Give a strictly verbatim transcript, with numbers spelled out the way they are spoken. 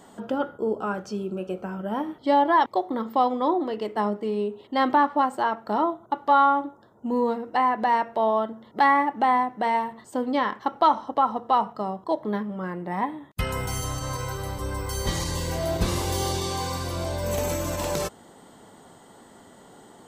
dot org mấy cái tàu đó do ra cốc nằm phong nó mấy cái tàu thì nằm ba khoa sạp có apong mùa ba ba pon ba ba ba sống nhà hấp bò hấp bò hấp bò có cốc nàng màn đó